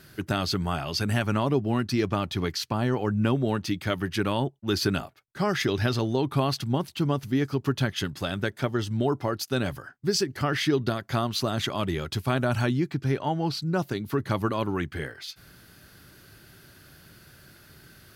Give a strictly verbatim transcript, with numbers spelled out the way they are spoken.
one hundred thousand miles and have an auto warranty about to expire or no warranty coverage at all? Listen up. CarShield has a low-cost month-to-month vehicle protection plan that covers more parts than ever. Visit carshield.com slash audio to find out how you could pay almost nothing for covered auto repairs.